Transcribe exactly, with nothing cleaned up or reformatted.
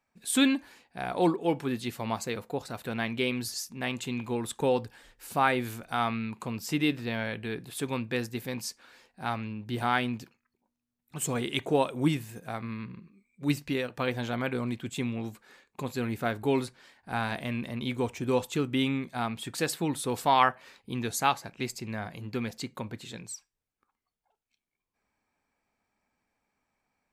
soon. Uh, all, all positive for Marseille, of course, after nine games, nineteen goals scored, five um, conceded, uh, the, the second best defense um, behind, sorry, equal with um, with Paris Saint-Germain, the only two teams who've conceded only five goals, uh, and, and Igor Tudor still being um, successful so far in the South, at least in, uh, in domestic competitions.